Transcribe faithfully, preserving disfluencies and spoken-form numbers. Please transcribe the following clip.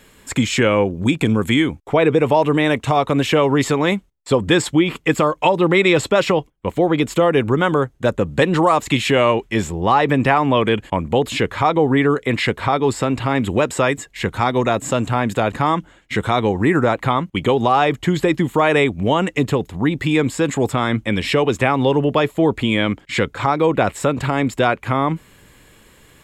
Show Week in Review. Quite a bit of Aldermanic talk on the show recently. So this week, it's our Aldermania special. Before we get started, remember that The Ben Joravsky Show is live and downloaded on both Chicago Reader and Chicago Sun-Times websites, chicago dot sun times dot com, chicago reader dot com. We go live Tuesday through Friday, one until three p.m. Central Time, and the show is downloadable by four p.m., chicago dot sun times dot com.